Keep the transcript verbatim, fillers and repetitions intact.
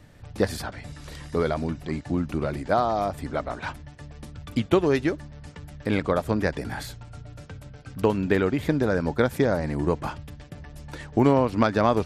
Ya se sabe, lo de la multiculturalidad y bla, bla, bla. Y todo ello en el corazón de Atenas, donde el origen de la democracia en Europa. Unos mal llamados